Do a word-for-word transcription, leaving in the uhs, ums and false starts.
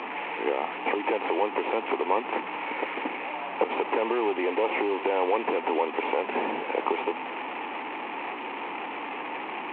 Yeah, three tenths of one percent for the month of September, with the industrials down one tenth of one percent. Of course, the